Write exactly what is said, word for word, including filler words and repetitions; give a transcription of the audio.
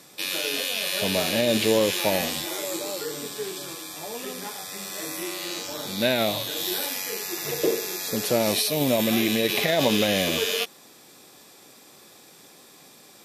on my Android phone. Now, sometime soon I'm gonna need me a cameraman.